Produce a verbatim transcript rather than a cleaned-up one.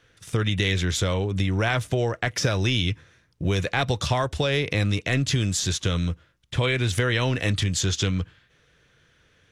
thirty days or so. The RAV four X L E with Apple CarPlay and the Entune system, Toyota's very own Entune system.